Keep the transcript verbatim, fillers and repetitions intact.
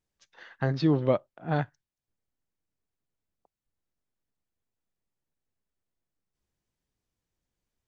هنشوف بقى آه.